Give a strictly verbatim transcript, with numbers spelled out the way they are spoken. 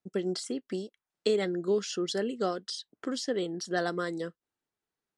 En principi eren gossos aligots procedents d'Alemanya.